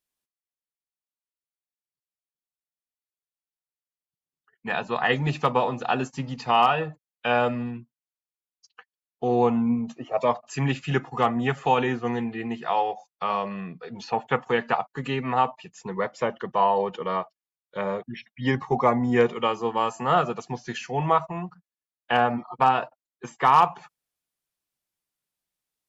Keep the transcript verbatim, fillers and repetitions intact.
Ja, also eigentlich war bei uns alles digital. Ähm, und ich hatte auch ziemlich viele Programmiervorlesungen, in denen ich auch ähm, eben Softwareprojekte abgegeben habe, jetzt eine Website gebaut oder äh, ein Spiel programmiert oder sowas. Ne? Also das musste ich schon machen. Ähm, aber es gab